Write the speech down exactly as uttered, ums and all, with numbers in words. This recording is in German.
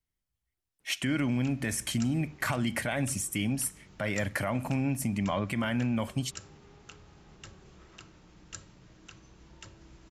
Störungen des Kinin-Kallikrein-Systems bei Erkrankungen sind im Allgemeinen noch nicht